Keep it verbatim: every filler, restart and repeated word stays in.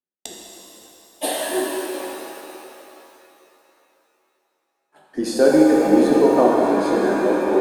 He studied musical composition at local